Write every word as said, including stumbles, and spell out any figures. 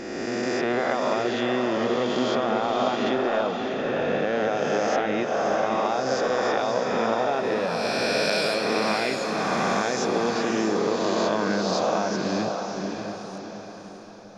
capaz de proporcionar a partir dela. É, sair lá ela não na terra. Mais, mais força de propulsão, né, no espaço.